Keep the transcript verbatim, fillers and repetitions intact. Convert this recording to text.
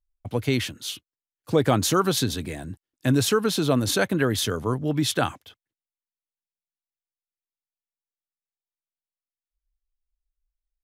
Applications. Click on Services again, and the services on the secondary server will be stopped.